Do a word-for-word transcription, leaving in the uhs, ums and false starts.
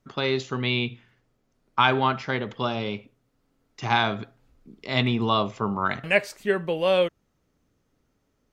plays for me. I want Trey to play to have any love for Morant. Next tier below,